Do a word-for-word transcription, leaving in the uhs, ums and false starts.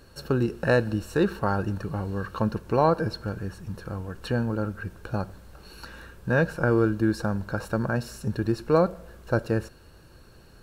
successfully add the save file into our contour plot as well as into our triangular grid plot. Next, I will do some customize into this plot, such as